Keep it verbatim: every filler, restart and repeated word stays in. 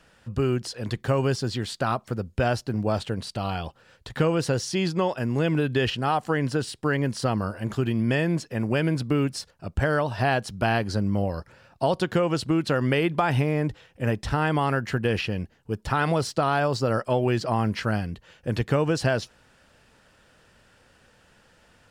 boots, and Tecovas is your stop for the best in Western style. Tecovas has seasonal and limited edition offerings this spring and summer, including men's and women's boots, apparel, hats, bags, and more. All Tecovas boots are made by hand in a time-honored tradition with timeless styles that are always on trend. And Tecovas has